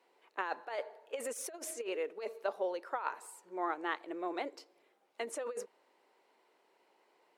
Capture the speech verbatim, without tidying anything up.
uh, but is associated with the Holy Cross. More on that in a moment. And so is